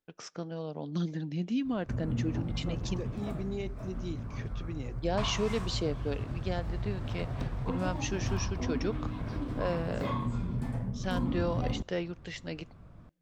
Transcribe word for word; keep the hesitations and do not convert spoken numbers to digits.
Kıskanıyorlar ondandır. Ne diyeyim artık hani çocuğun içine Artık da kin iyi bir niyetli değil, kötü bir niyetli. Ya şöyle bir şey yapıyor. Bir geldi diyor ki bilmem şu şu şu çocuk eee, sen diyor işte yurt dışına git